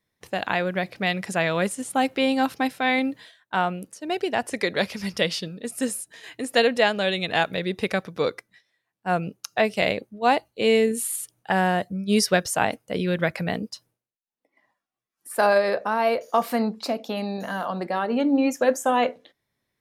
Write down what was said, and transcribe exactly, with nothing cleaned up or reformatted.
that I would recommend because I always just like being off my phone. Um, so maybe that's a good recommendation. It's just instead of downloading an app, maybe pick up a book. Um, okay, what is a news website that you would recommend? So I often check in uh, on the Guardian news website.